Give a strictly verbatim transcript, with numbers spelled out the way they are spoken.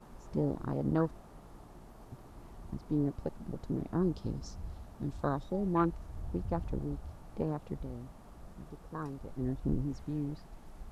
Still, I had no as being applicable to my own case, and for a whole month, week after week, day after day, I declined to entertain his views.